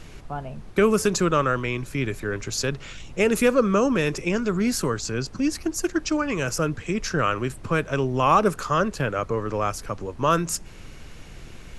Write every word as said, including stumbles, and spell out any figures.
Funny. Go listen to it on our main feed if you're interested. And if you have a moment and the resources, please consider joining us on Patreon. We've put a lot of content up over the last couple of months.